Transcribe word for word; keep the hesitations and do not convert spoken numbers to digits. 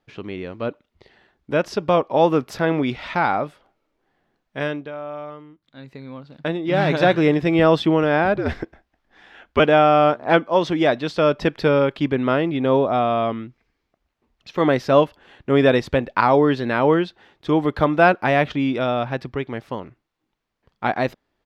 social media. But that's about all the time we have. And um, anything you want to say? And yeah, exactly. Anything else you want to add? But uh, and also, yeah, just a tip to keep in mind. You know, um, for myself, knowing that I spent hours and hours to overcome that, I actually uh, had to break my phone. I, I th-